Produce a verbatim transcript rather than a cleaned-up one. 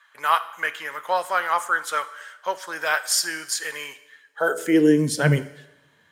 not making him a qualifying offer. And so hopefully that soothes any hurt feelings. I mean,